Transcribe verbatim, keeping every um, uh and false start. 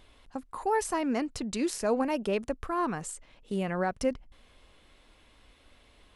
"Of course I meant to do so when I gave the promise," he interrupted.